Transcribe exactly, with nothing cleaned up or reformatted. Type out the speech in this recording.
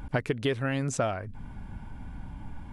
I could get her inside.